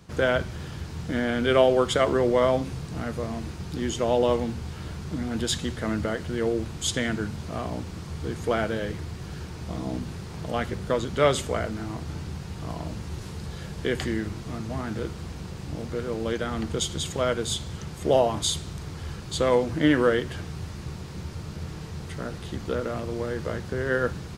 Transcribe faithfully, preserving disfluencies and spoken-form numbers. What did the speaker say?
that, and it all works out real well. I've um, used all of them, and I just keep coming back to the old standard, uh, the flat A. Um, I like it because it does flatten out. Um, if you unwind it a little bit, it'll lay down just as flat as floss. So, at any rate, try to keep that out of the way back there.